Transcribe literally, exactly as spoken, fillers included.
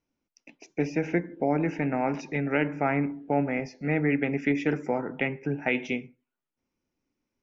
Specific polyphenols in red wine pomace may be beneficial for dental hygiene.